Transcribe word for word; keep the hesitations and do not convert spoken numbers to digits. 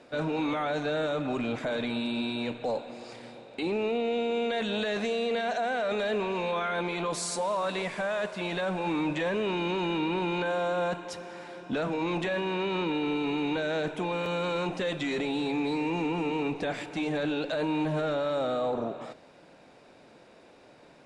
لهم عذاب الحريق إن الذين آمنوا وعملوا الصالحات لهم جنات لهم جنات تجري من تحتها الأنهار